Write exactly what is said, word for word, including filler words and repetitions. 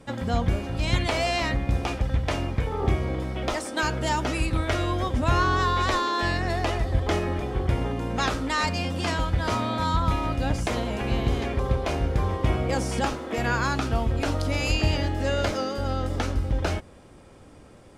The beginning, it's not that we grew apart, but Nightingale no longer singing. It's something I know you can't do.